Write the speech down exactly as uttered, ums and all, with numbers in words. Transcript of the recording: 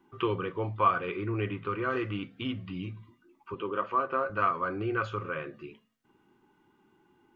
ottobre compare in un editoriale di I D fotografata da Vanina Sorrenti.